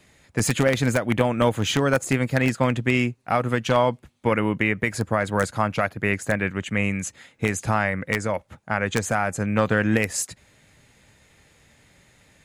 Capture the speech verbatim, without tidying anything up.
The situation is that we don't know for sure that Stephen Kenny is going to be out of a job, but it would be a big surprise were his contract to be extended, which means his time is up. And it just adds another list